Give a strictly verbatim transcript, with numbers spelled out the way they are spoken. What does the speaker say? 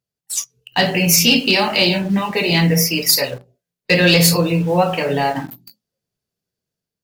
Al principio ellos no querían decírselo, pero les obligó a que hablaran.